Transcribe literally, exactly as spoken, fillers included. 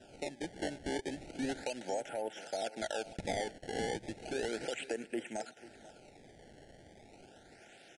ein bisschen so im Stil von Worthausphrasen aufbaut, äh, sich äh, verständlich macht.